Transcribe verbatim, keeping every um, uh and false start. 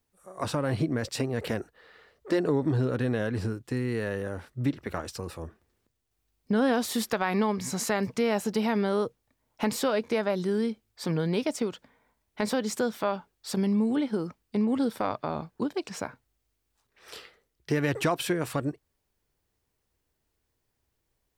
og så er der en hel masse ting, jeg kan. Den åbenhed og den ærlighed, det er jeg vildt begejstret for. Noget, jeg også synes, der var enormt interessant, det er altså det her med, han så ikke det at være ledig som noget negativt. Han så det i stedet for som en mulighed. En mulighed for at udvikle sig. Det at være jobsøger fra den